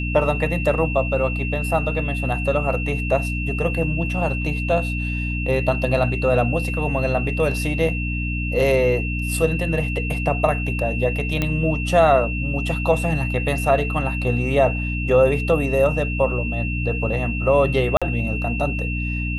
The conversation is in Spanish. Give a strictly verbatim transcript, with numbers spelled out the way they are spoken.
Perdón que te interrumpa, pero aquí pensando que mencionaste a los artistas, yo creo que muchos artistas, eh, tanto en el ámbito de la música como en el ámbito del cine, eh, suelen tener este- esta práctica, ya que tienen mucha- muchas cosas en las que pensar y con las que lidiar. Yo he visto videos de por lo men- de por ejemplo J Balvin, el cantante.